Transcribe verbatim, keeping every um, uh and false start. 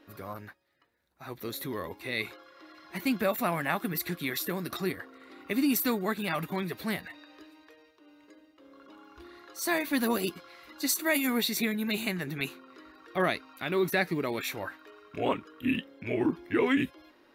gone. I hope those two are okay. I think Bellflower and Alchemist Cookie are still in the clear. Everything is still working out according to plan. Sorry for the wait. Just write your wishes here and you may hand them to me. Alright, I know exactly what I wish for. Want eat more jelly?